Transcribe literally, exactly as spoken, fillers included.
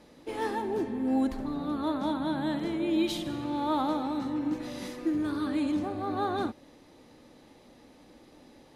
舞台上来了。